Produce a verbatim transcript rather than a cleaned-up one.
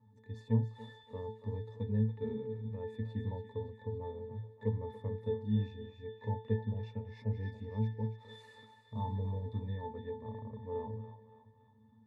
Question. Bah, pour être honnête, heu, bah, effectivement, comme comme ma comme ma femme t'a dit, j'ai j'ai complètement cha changé de virage, quoi. À un moment donné, on va dire, bah, voilà,